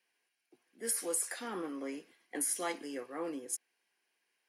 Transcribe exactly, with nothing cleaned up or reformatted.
This was commonly and slightly erroneous.